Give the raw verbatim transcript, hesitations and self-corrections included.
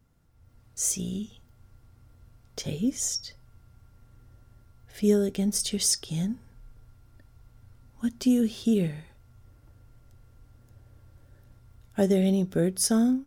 See, taste, feel against your skin. What do you hear? Are there any bird songs?